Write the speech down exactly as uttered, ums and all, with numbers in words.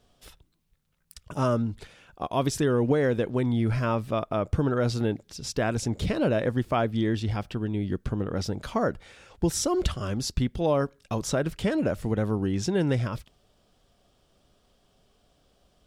Um, obviously are aware that when you have a, a permanent resident status in Canada, every five years you have to renew your permanent resident card. Well, sometimes people are outside of Canada for whatever reason, and they have to